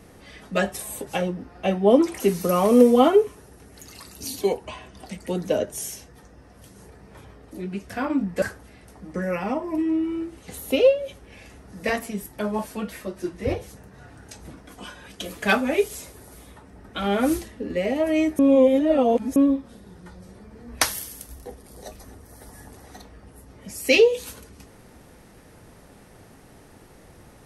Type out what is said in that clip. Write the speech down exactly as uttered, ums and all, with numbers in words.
but I I want the brown one, so I put that. We become the brown. See, that is our food for today. We can cover it and let it open. See.